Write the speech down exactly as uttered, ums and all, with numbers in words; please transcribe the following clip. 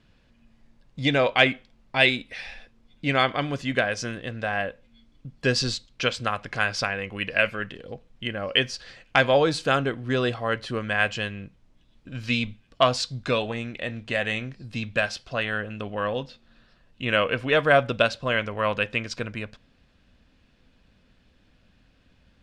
you know, I, I, you know, I'm, I'm with you guys in, in that this is just not the kind of signing we'd ever do. You know, it's, I've always found it really hard to imagine the us going and getting the best player in the world. You know, if we ever have the best player in the world, I think it's going to be a